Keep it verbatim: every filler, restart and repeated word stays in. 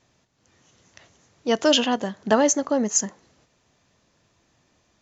я тоже рада давай знакомиться